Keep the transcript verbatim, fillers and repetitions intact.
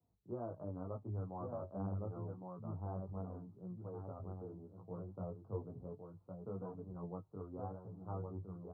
Yeah, and I'd love to hear more yeah, about that. I'd love to hear more about you had plans in place, obviously, of course, as COVID hit. So then, you know, what's the reaction? How did you